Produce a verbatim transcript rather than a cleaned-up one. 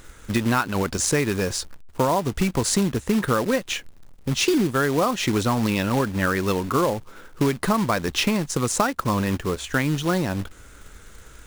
did not know what to say to this, for all the people seemed to think her a witch, and she knew very well she was only an ordinary little girl who had come by the chance of a cyclone into a strange land.